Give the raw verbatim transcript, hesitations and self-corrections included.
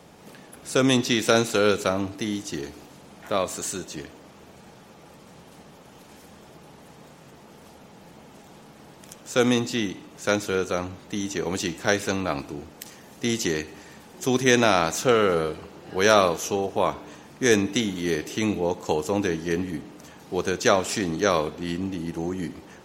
申命记三十二章第一节到十四节。申命记三十二章第一节，我们一起开声朗读。第一节：诸天啊，侧耳，我要说话，愿地也听我口中的言语。我的教训要淋漓如雨，